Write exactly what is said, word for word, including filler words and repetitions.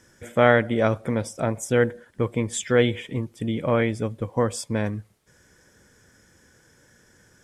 "Far," the alchemist answered, looking straight into the eyes of the horseman.